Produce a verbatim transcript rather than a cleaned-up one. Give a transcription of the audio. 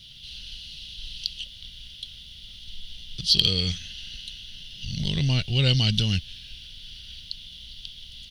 Let's, uh, what am I, what am I doing?